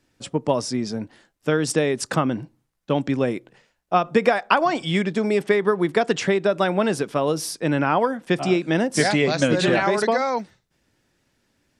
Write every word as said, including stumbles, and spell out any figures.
football season. Thursday, it's coming. Don't be late. Uh, big guy, I want you to do me a favor. We've got the trade deadline. When is it, fellas? In an hour? fifty-eight uh, minutes? fifty-eight yeah, minutes. Yeah. An hour to go.